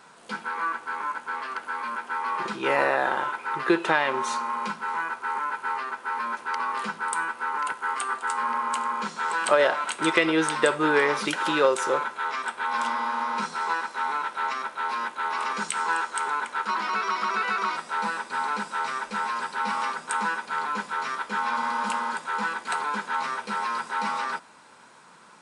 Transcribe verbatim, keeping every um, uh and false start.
Yeah, good times. Oh yeah, you can use the W A S D key also.